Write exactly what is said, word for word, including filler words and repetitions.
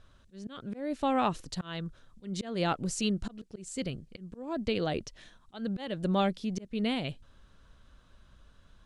It was not very far off the time when Jelliot was seen publicly sitting, in broad daylight, on the bed of the Marquis d'Épinay.